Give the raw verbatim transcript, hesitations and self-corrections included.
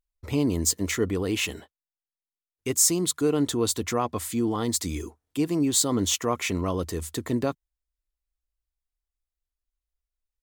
companions in tribulation. It seems good unto us to drop a few lines to you, giving you some instruction relative to conduct